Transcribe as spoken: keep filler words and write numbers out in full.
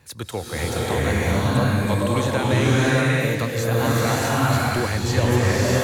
Betrokken heet dat dan. En wat, wat bedoelen ze daarmee? Dan is de aanvraag door hen zelf.